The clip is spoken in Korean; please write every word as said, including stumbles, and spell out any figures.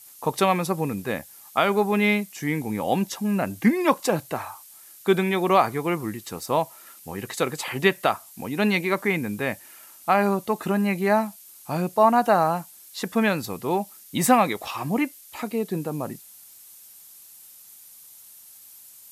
걱정하면서 보는데 알고 보니 주인공이 엄청난 능력자였다. 그 능력으로 악역을 물리쳐서 뭐 이렇게 저렇게 잘 됐다. 뭐 이런 얘기가 꽤 있는데 아유 또 그런 얘기야? 아유 뻔하다 싶으면서도 이상하게 과몰입하게 된단 말이죠.